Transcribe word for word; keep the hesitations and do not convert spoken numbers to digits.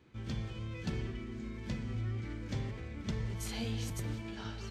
taste of blood.